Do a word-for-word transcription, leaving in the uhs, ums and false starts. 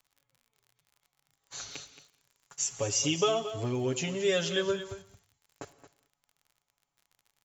Спасибо, вы очень вежливы.